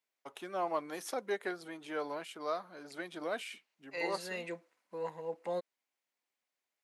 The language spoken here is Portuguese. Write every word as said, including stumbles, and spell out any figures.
Aqui não, mano. Nem sabia que eles vendiam lanche lá. Eles vendem lanche? De boa, eles assim? vendem o, o, o pão